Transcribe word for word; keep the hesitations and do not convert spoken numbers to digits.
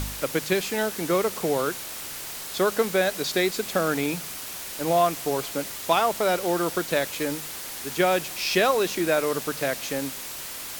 a petitioner can go to court, circumvent the state's attorney and law enforcement, file for that order of protection. The judge shall issue that order of protection.